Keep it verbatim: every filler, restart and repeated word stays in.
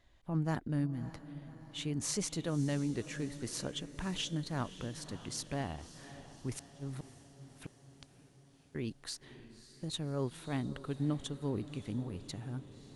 From that moment, she insisted on knowing the truth with such a passionate outburst of despair, with freaks, that her old friend could not avoid giving way to her.